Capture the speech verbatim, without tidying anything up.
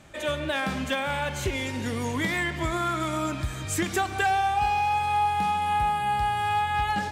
전 남자친구일 뿐 스쳤던